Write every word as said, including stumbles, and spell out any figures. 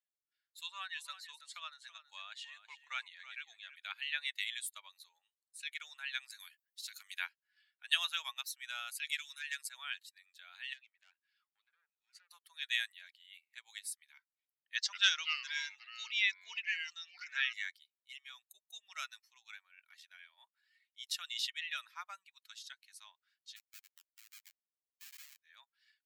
소소한 일상 속 스쳐가는 생각과 시시콜콜한 이야기를 공유합니다. 한량의 데일리 수다 방송 슬기로운 한량 생활 시작합니다. 안녕하세요. 반갑습니다. 슬기로운 한량 생활 진행자 한량입니다. 오늘은 의사소통에 대한 이야기 해보겠습니다. 애청자 여러분들은 꼬리에 꼬리를 무는 그날 이야기, 일명 꼬꼬무라는 프로그램을 아시나요? 이천이십일 년 하반기부터 시작해서 지금인데요.